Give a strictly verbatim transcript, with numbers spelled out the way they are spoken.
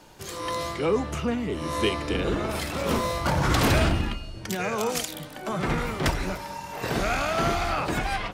Go play, Victor. No.